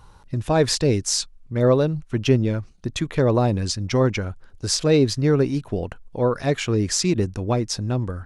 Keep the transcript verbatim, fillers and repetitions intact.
In five states, Maryland, Virginia, the two Carolinas, and Georgia, the slaves nearly equaled, or actually exceeded, the whites in number.